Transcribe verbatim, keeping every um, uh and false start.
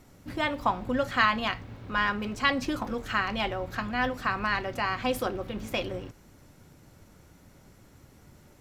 เพื่อนของคุณลูกค้าเนี่ยมาเมนชั่นชื่อของลูกค้าเนี่ยเดี๋ยวครั้งหน้าลูกค้ามาเราจะให้ส่วนลดเป็นพิเศษเลย